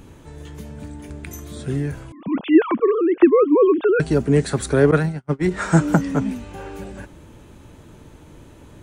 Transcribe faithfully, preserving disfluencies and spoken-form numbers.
सही है कि अपने एक सब्सक्राइबर हैं यहाँ भी।